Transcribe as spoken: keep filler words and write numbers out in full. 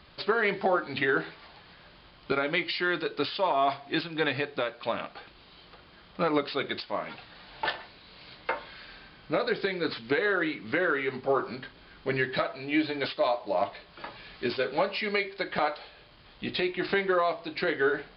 It's very important here that I make sure that the saw isn't going to hit that clamp. That looks like it's fine. Another thing that's very, very important when you're cutting using a stop block is that once you make the cut, you take your finger off the trigger